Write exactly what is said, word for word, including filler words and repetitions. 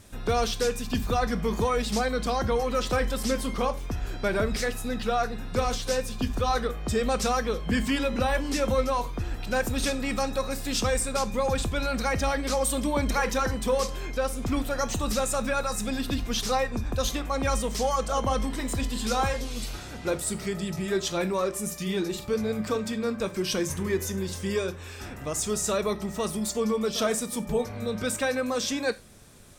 Da stellt sich die Frage, bereue ich meine Tage oder steigt es mir zu Kopf? Bei deinem krächzenden Klagen, da stellt sich die Frage, Thema Tage, wie viele bleiben dir wohl noch? Knallst mich in die Wand, doch ist die Scheiße da, Bro. Ich bin in drei Tagen raus und du in drei Tagen tot. Das ist ein Flugzeugabsturz, besser wäre, das will ich nicht bestreiten. Das steht man ja sofort, aber du klingst richtig leidend. Bleibst du kredibil, schrei nur als ein Stil. Ich bin inkontinent, dafür scheißt du jetzt ziemlich viel. Was für Cyborg, du versuchst wohl nur mit Scheiße zu punkten und bist keine Maschine.